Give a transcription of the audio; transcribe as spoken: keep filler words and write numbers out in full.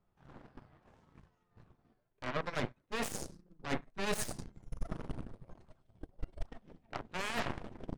like this, like this, like that,